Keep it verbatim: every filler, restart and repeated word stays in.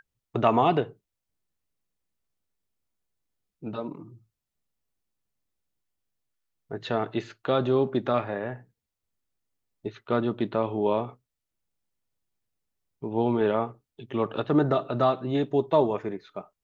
दामाद। दम अच्छा, इसका जो पिता है, इसका जो पिता हुआ वो मेरा इकलौता। अच्छा मैं दा, दा, ये पोता हुआ फिर इसका।